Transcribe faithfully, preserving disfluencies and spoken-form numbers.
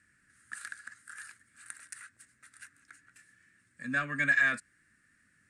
And now we're going to add